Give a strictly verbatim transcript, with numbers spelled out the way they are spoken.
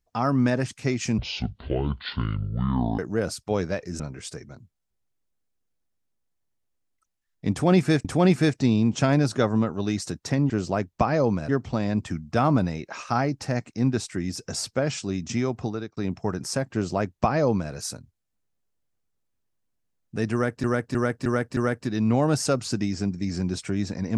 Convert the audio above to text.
our medication supply chain, we're at risk. Boy, that is an understatement. In twenty fifteen, China's government released a ten years like biomed plan to dominate high-tech industries, especially geopolitically important sectors like biomedicine. They direct, direct, direct, direct, directed enormous subsidies into these industries and